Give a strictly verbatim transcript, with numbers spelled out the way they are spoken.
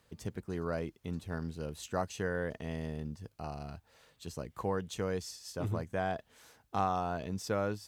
I typically write in terms of structure and uh, just like chord choice, stuff mm-hmm. like that. Uh, and so I was